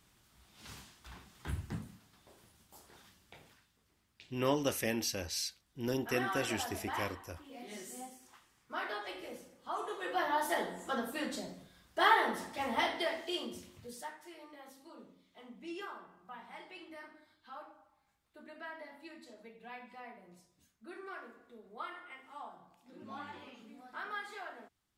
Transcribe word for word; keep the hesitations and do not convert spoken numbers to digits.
No el defenses, no intentes justificar-te. Yes. My topic is how to prepare ourselves for the future. Parents can help their teens to succeed in their school and beyond by helping them how to prepare their future with right guidance. Good morning to one and all. Good morning. I'm Asha.